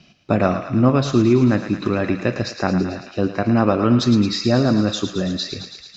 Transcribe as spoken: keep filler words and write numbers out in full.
Però no va assolir una titularitat estable i alternava l'onze inicial amb la suplència.